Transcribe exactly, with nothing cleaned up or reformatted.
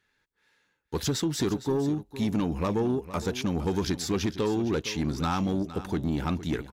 Potřesou si rukou, kývnou hlavou a začnou hovořit složitou, leč jim známou obchodní hantýrkou.